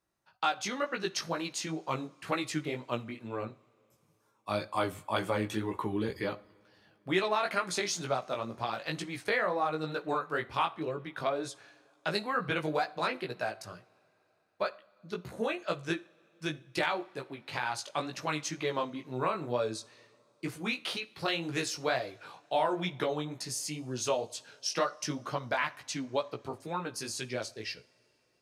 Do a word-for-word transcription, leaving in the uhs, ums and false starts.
Uh, do you remember the twenty-two un, twenty-two game unbeaten run? I I've, I vaguely recall it. Yeah. We had a lot of conversations about that on the pod, and to be fair, a lot of them that weren't very popular because I think we were a bit of a wet blanket at that time. But the point of the the doubt that we cast on the twenty-two game unbeaten run was, if we keep playing this way, are we going to see results start to come back to what the performances suggest they should?